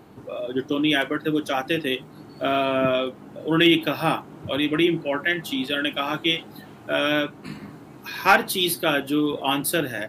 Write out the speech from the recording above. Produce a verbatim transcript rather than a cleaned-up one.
जो Tony Abbott थे वो चाहते थे, उन्होंने ये कहा, और ये बड़ी इम्पोर्टेंट चीज़ है, उन्होंने कहा कि हर चीज़ का जो आंसर है